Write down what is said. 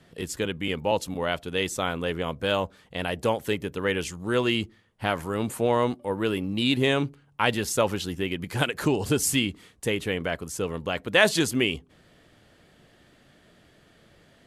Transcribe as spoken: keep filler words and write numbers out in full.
It's going to be in Baltimore after they sign Le'Veon Bell, and I don't think that the Raiders really have room for him or really need him. I just selfishly think it'd be kind of cool to see Tay Train back with the silver and black, but that's just me.